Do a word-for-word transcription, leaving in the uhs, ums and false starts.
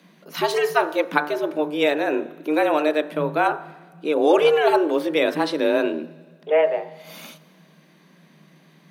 사실상 이렇게 밖에서 보기에는 김관영 원내대표가 올인을 한 모습이에요, 사실은. 네네.